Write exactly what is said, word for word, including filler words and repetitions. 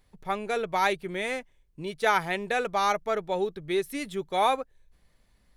fungal बाइकमे नीचाँ handlebar पर बहुत बेसी झुकब